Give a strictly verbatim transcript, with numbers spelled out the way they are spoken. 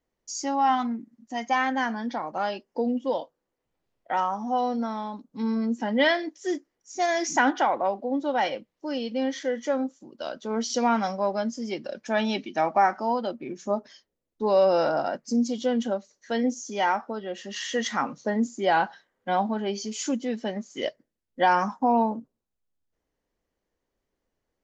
希望在加拿大能找到一个工作，然后呢，嗯，反正自现在想找到工作吧，也不一定是政府的，就是希望能够跟自己的专业比较挂钩的，比如说做经济政策分析啊，或者是市场分析啊，然后或者一些数据分析，然后